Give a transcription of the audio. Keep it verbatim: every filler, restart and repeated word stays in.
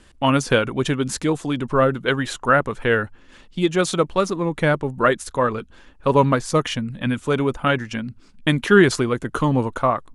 On his head, which had been skillfully deprived of every scrap of hair, he adjusted a pleasant little cap of bright scarlet, held on by suction and inflated with hydrogen, and curiously like the comb of a cock.